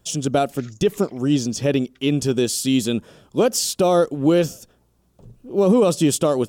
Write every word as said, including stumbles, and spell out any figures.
questions about for different reasons heading into this season. Let's start with, well, who else do you start with